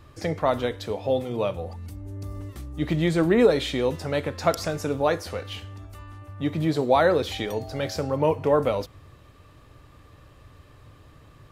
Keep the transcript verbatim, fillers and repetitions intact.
existing project to a whole new level. You could use a relay shield to make a touch-sensitive light switch. You could use a wireless shield to make some remote doorbells.